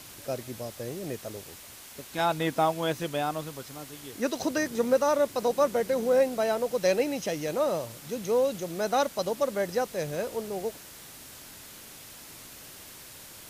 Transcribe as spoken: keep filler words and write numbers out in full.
प्रकार की बात है ये नेता लोगों की। तो क्या नेताओं को ऐसे बयानों से बचना चाहिए? ये तो खुद एक जिम्मेदार पदों पर बैठे हुए हैं, इन बयानों को देना ही नहीं चाहिए ना। जो जो जिम्मेदार पदों पर बैठ जाते हैं उन लोगों